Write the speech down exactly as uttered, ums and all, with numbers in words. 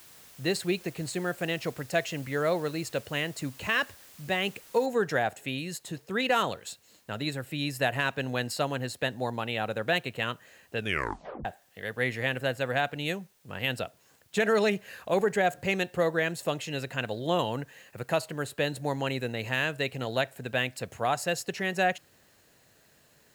This week, the Consumer Financial Protection Bureau released a plan to cap bank overdraft fees to three dollars. Now, these are fees that happen when someone has spent more money out of their bank account than they are. Raise your hand if that's ever happened to you. My hand's up. Generally, overdraft payment programs function as a kind of a loan. If a customer spends more money than they have, they can elect for the bank to process the transaction.